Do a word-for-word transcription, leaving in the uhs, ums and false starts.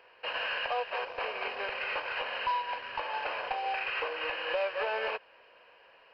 Open season.